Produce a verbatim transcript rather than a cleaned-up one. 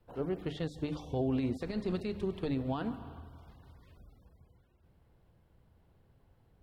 Every Christian is to be holy. Second Timothy two twenty-one.